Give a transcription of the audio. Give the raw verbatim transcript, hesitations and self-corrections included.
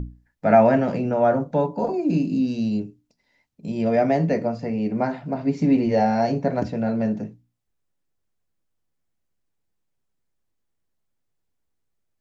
para, bueno, innovar un poco y, y, y obviamente conseguir más, más visibilidad internacionalmente.